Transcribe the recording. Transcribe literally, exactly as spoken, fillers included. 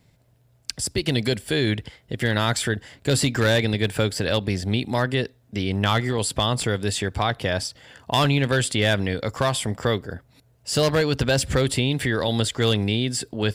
Speaking of good food, if you're in Oxford, go see Greg and the good folks at L B's Meat Market, the inaugural sponsor of this year's podcast, on University Avenue, across from Kroger. Celebrate with the best protein for your Ole Miss grilling needs with